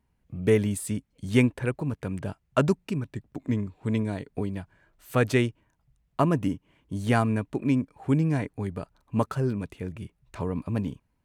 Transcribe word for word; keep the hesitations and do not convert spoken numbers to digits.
ꯕꯦꯂꯤꯁꯤ ꯌꯦꯡꯊꯔꯛꯄ ꯃꯇꯝꯗ ꯑꯗꯨꯛꯀꯤ ꯃꯇꯤꯛ ꯄꯨꯛꯅꯤꯡ ꯍꯨꯅꯤꯡꯉꯥꯏ ꯑꯣꯏꯅ ꯐꯖꯩ ꯑꯃꯗꯤ ꯌꯥꯝꯅ ꯄꯨꯛꯅꯤꯡ ꯍꯨꯅꯤꯡꯉꯥꯏ ꯑꯣꯏꯕ ꯃꯈꯜ ꯃꯊꯦꯜꯒꯤ ꯊꯧꯔꯝ ꯑꯃꯅꯤ꯫